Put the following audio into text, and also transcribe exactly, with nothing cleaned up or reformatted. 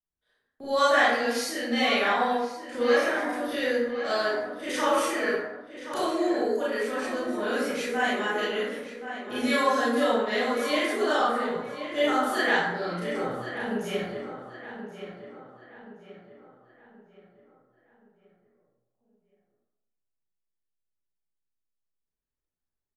窝在这个室内，然后除了像是出去呃去超市购物，或者说是跟朋友一起吃饭以外，感觉已经有很久没有接触到这种非常自然的这种空间。